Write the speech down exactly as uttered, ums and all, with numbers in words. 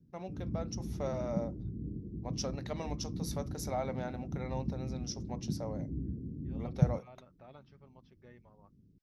احنا ممكن بقى نشوف آه، ماتش، نكمل ماتشات تصفيات كأس العالم يعني. ممكن انا وانت ننزل نشوف ماتش سوا يعني، ولا يلا انت ايه بينا، رأيك؟ تعالى تعالى نشوف الماتش الجاي مع بعض.